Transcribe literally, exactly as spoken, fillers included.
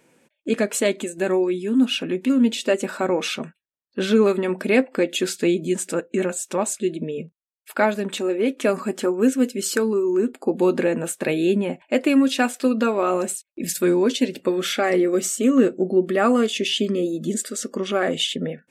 И, как всякий здоровый юноша, любил мечтать о хорошем. Жило в нем крепкое чувство единства и родства с людьми. В каждом человеке он хотел вызвать веселую улыбку, бодрое настроение. Это ему часто удавалось, и, в свою очередь, повышая его силы, углубляло ощущение единства с окружающими.